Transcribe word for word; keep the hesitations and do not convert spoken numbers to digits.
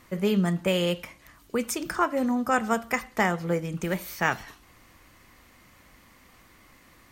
ddim yn deg. Wyt ti'n cofio nhw'n gorfod gadael flwyddyn diwethaf?